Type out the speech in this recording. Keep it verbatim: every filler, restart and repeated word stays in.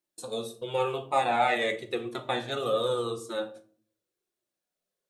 Eu, eu moro no Pará e aqui tem muita pagelança.